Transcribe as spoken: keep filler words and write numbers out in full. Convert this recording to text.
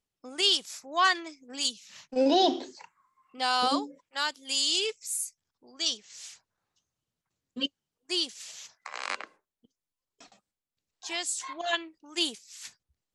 Leaf, one leaf. Leaves. No, not leaves. Leaf. Leaf. Just one leaf.